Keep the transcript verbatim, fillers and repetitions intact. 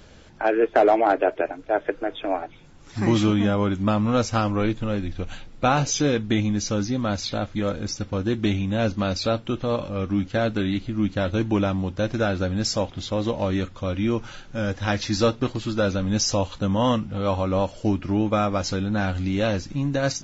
عرض سلام و ادب دارم. در خدمت شما هستم. بزرگوارید. ممنون از همراهیتون آقای دکتر. بحث بهینه‌سازی مصرف یا استفاده بهینه از مصرف دو تا رویکرد داره. یکی رویکردهای بلند مدت در زمینه ساخت و ساز و عایق‌کاری و تجهیزات به خصوص در زمینه ساختمان یا حالا خودرو و وسایل نقلیه از این دست.